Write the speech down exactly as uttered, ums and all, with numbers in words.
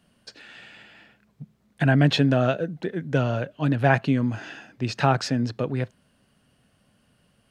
And I mentioned the the on a vacuum these toxins, but we have